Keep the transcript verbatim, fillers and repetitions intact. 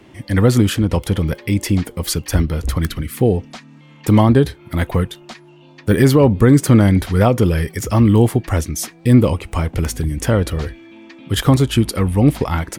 in a resolution adopted on the eighteenth of September twenty twenty-four, demanded, and I quote, that Israel brings to an end without delay its unlawful presence in the occupied Palestinian territory, which constitutes a wrongful act